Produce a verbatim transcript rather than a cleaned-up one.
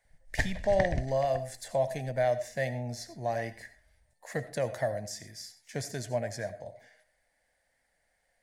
people love talking about things like cryptocurrencies, just as one example.